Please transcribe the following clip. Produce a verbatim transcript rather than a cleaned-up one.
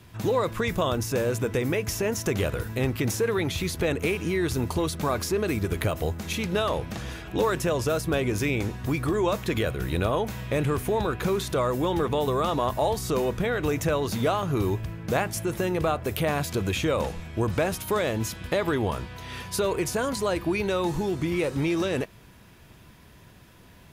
Laura Prepon says that they make sense together, and considering she spent eight years in close proximity to the couple, she'd know. Laura tells Us Magazine, "We grew up together, you know?" And her former co-star Wilmer Valderrama also apparently tells Yahoo, "That's the thing about the cast of the show. We're best friends, everyone." So it sounds like we know who'll be at Milan